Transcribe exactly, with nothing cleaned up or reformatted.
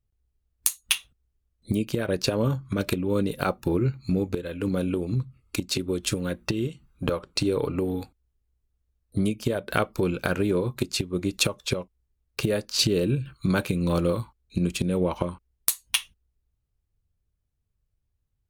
Nyig yat acama ma kilwongo ni apple mubedo alum alum kicibo cung atir dok tye olu. Nyig yat apple aryo kicibogi cok cok ki acel ma kingolo nucune woko.